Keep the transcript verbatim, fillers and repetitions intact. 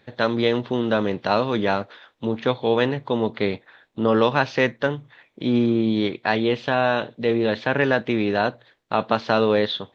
están bien fundamentados o ya muchos jóvenes como que no los aceptan y hay esa, debido a esa relatividad, ha pasado eso.